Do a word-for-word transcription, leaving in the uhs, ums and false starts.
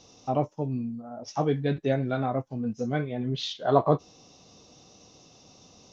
أعرفهم أصحابي بجد يعني اللي أنا أعرفهم من زمان، يعني مش علاقات